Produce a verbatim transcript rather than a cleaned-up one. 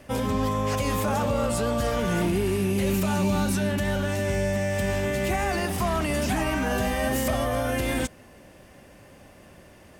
If I wasn't L A, if I wasn't L A, California dreaming.